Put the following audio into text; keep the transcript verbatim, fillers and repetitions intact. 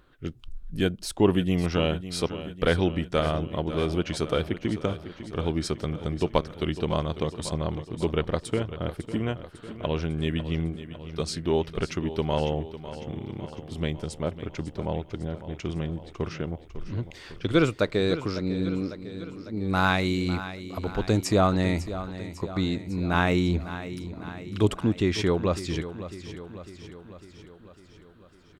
Že ja skôr vidím, že sa prehlbí tá, alebo zväčší sa tá efektivita, prehlbí sa ten, ten dopad, ktorý to má na to, ako sa nám dobre pracuje a efektívne, ale že nevidím asi dôvod, prečo by to malo um, zmeniť ten smer, prečo by to malo tak nejak niečo zmeniť k horšiemu. Mhm. Čiže ktoré sú také akože naj, alebo potenciálne akoby najdotknutejšie oblasti, že